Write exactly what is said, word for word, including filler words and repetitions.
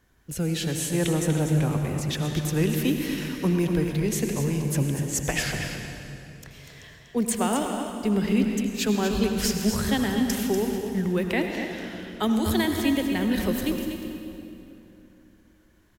So ist es, ihr hört Radio Rabe. Es ist halb zwölf und wir begrüßen euch zu einem Special. Und zwar schauen wir heute schon mal ein aufs Wochenende vorschauen. Am Wochenende findet nämlich von Freitag